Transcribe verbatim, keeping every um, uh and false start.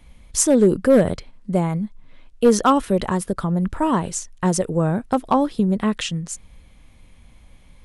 Absolute good, then, is offered as the common prize, as it were, of all human actions.